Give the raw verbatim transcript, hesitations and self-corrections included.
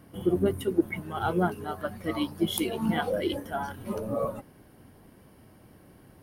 Igikorwa cyo gupima abana batarengeje imyaka itanu